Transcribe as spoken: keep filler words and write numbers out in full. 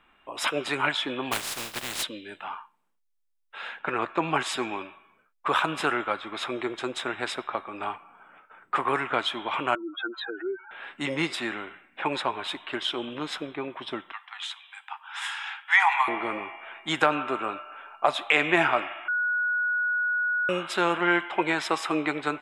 상징할 수 있는 말씀들이 있습니다. 그러나 어떤 말씀은 그 한 절을 가지고 성경 전체를 해석하거나 그거를 가지고 하나님 전체를, 이미지를 형상화시킬 수 없는 성경 구절들도 있습니다. 위험한 거는 이단들은 아주 애매한 한 절을 통해서 성경 전체를